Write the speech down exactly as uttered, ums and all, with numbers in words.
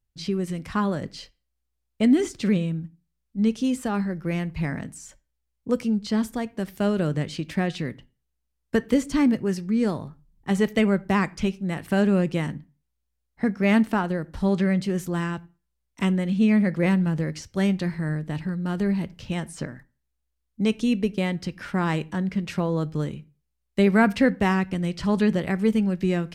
She was in college. In this dream, Nikki saw her grandparents, looking just like the photo that she treasured. But this time it was real, as if they were back taking that photo again. Her grandfather pulled her into his lap, and then he and her grandmother explained to her that her mother had cancer. Nikki began to cry uncontrollably. They rubbed her back and they told her that everything would be okay.